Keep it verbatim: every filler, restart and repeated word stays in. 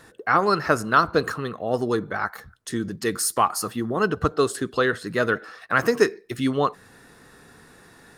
Allen has not been coming all the way back to the Diggs spot. So if you wanted to put those two players together, and I think that if you want